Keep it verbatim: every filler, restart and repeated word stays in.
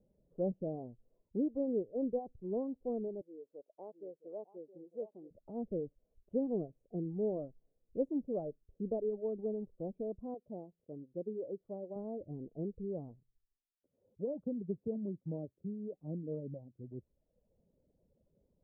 Fresh Air. We bring you in-depth, long-form interviews with actors, directors, musicians, authors, journalists, and more. Listen to our Peabody Award-winning Fresh Air podcast from W H Y Y and N P R. Welcome to the Film Week Marquee. I'm Larry Mantle with